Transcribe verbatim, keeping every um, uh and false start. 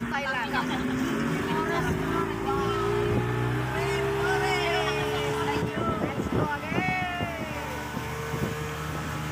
Thailand.